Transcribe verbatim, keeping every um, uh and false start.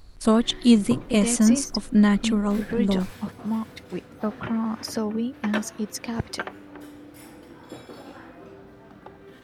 Such is the essence of natural law. Of marked with a cross serving as its capital.